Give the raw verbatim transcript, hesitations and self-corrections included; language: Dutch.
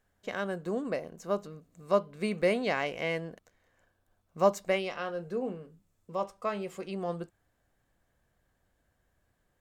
je aan het doen bent. Wat, wat, wie ben jij en wat ben je aan het doen? Wat kan je voor iemand betekenen?